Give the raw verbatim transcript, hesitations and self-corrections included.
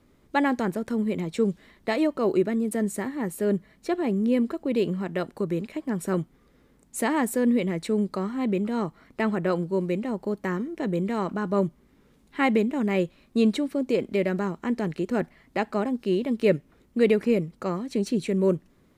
Ban An toàn giao thông huyện Hà Trung đã yêu cầu Ủy ban Nhân dân xã Hà Sơn chấp hành nghiêm các quy định hoạt động của bến khách ngang sông. Xã Hà Sơn, huyện Hà Trung có hai bến đò đang hoạt động gồm bến đò Cô Tám và bến đò Ba Bông. Hai bến đò này nhìn chung phương tiện đều đảm bảo an toàn kỹ thuật, đã có đăng ký đăng kiểm, người điều khiển có chứng chỉ chuyên môn.